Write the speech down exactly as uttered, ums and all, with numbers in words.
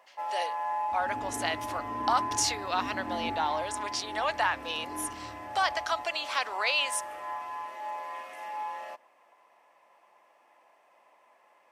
The article said for up to one hundred million dollars, which you know what that means. But the company had raised